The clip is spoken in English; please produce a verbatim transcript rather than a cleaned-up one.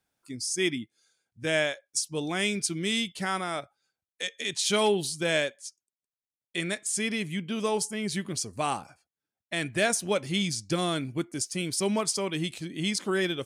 city that Spillane, to me, kind of, it shows that in that city, if you do those things, you can survive. And that's what he's done with this team, so much so that he he's created a